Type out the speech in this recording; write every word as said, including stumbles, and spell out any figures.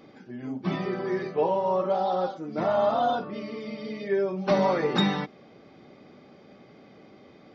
Любимый город набил мой.